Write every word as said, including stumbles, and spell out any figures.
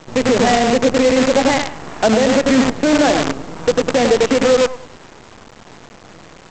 Stick your hand, dip it into the hat, and then produce two names that descend a